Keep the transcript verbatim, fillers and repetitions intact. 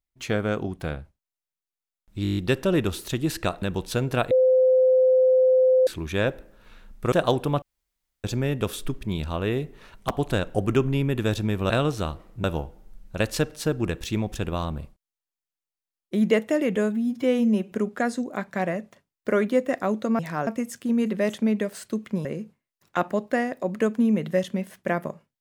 ČVUT. Jdete-li do střediska nebo centra služeb, projďte automatickými dveřmi do vstupní haly a poté obdobnými dveřmi vlevo. Levo. Recepce bude přímo před vámi. Jdete-li do výdejny průkazů a karet, projděte automatickými dveřmi do vstupní haly a poté obdobnými dveřmi vpravo.